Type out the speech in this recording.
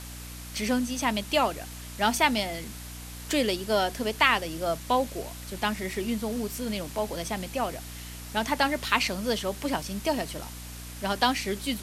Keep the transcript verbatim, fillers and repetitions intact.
直升机下面吊着，然后下面坠了一个特别大的一个包裹，就当时是运送物资的那种包裹在下面吊着，然后他当时爬绳子的时候不小心掉下去了，然后当时剧组